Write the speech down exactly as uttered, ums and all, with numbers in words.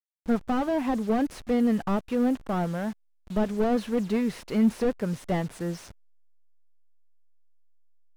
Her father had once been an opulent farmer, but was reduced in circumstances.